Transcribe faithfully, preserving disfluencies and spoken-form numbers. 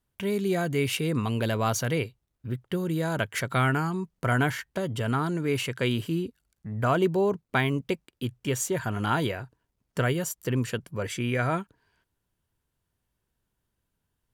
आस्ट्रेलियादेशे मङ्गलवासरे विक्टोरियारक्षकाणां प्रणष्टजनान्वेषकैः डालिबोर् पैण्टिक् इत्यस्य हननाय त्रयस्त्रिंशत् वर्षीयः